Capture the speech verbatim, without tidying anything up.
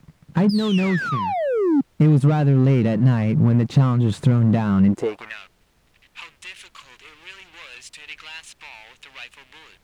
I'd no notion. It was rather late at night when the challenge was thrown down and taken up. How difficult it really was to hit a glass ball with a rifle bullet.